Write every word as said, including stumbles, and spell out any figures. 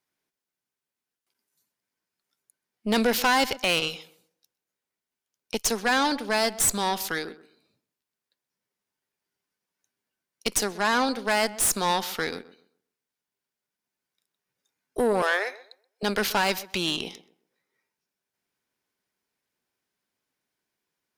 Number five A. It's a round red small fruit. It's a round red small fruit. Or number five B.